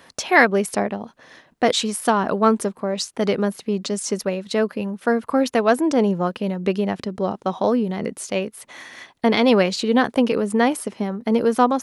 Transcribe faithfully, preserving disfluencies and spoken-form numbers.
terribly startled. But she saw at once, of course, that it must be just his way of joking, for of course there wasn't any volcano big enough to blow up the whole United States. And anyway, she did not think it was nice of him, and it was almost